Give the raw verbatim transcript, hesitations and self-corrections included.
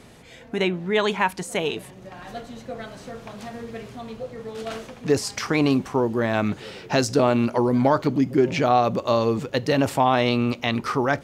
who they really have to save. I'd like to just go around the circle and have everybody tell me what your role was. This training program has done a remarkably good job of identifying and correcting